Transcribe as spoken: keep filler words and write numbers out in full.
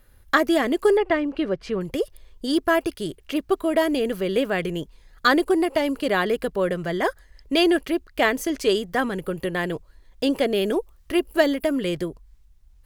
అది అనుకున్న టైంకి వచ్చి ఉంటే ఈపాటికి ట్రిప్ కూడా నేను వెళ్ళేవాడిని. అనుకున్న టైంకి రాలేకపోవడం వల్ల నేను ట్రిప్ క్యాన్సిల్ చేయిద్దామనుకుంటున్నాను. ఇంక నేను ట్రిప్ వెళ్ళటం లేదు.